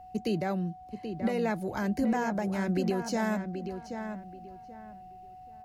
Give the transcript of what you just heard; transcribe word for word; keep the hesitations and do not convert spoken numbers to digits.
tỷ đồng. Đây là vụ án thứ ba bà Nhàn bị điều tra.